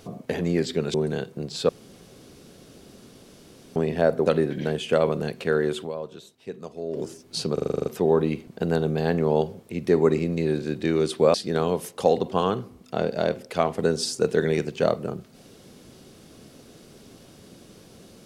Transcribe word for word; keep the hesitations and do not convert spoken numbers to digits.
and he is going to win it. And so we had the Duddy did a nice job on that carry as well, just hitting the hole with some of the authority. And then Emmanuel, he did what he needed to do as well. You know, if called upon, I, I have confidence that they're going to get the job done.